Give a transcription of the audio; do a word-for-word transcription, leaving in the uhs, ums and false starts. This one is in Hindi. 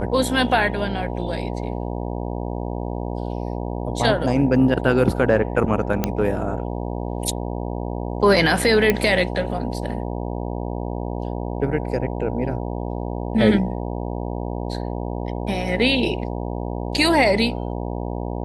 उसमें पार्ट वन और टू आई थी। पार्ट चलो नाइन बन जाता अगर उसका डायरेक्टर मरता नहीं तो यार। कोई ना, फेवरेट कैरेक्टर कौन सा है? फेवरेट कैरेक्टर मेरा हैरी। हम्म हैरी। क्यों हैरी?